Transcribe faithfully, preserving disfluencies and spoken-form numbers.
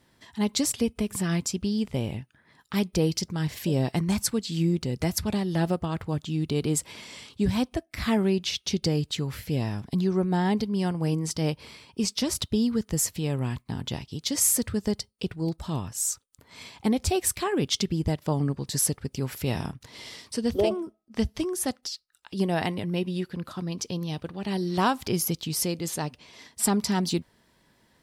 And I just let the anxiety be there. I dated my fear, and that's what you did. That's what I love about what you did, is you had the courage to date your fear. And you reminded me on Wednesday, is just be with this fear right now, Jackie. Just sit with it. It will pass. And it takes courage to be that vulnerable, to sit with your fear. So the yeah. thing, the things that, you know, and, and maybe you can comment in here, but what I loved is that you said is like, sometimes you